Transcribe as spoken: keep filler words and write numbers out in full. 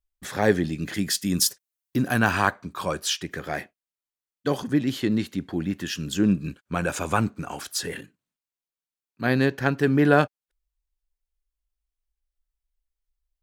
Freiwilligenkriegsdienst in einer Hakenkreuzstickerei. Doch will ich hier nicht die politischen Sünden meiner Verwandten aufzählen. Meine Tante Miller